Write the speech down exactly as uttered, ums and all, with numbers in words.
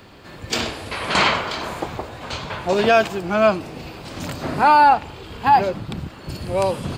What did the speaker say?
好，鸭子，看看。啊，嗨。哦。